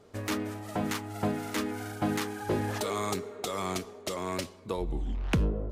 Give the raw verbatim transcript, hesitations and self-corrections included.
Done, done, done, double.